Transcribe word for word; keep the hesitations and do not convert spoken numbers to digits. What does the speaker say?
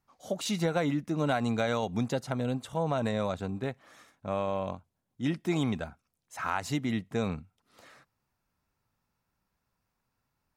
혹시 제가 일 등은 아닌가요? 문자 참여는 처음 하네요 하셨는데 어, 일 등입니다. 사십일 등.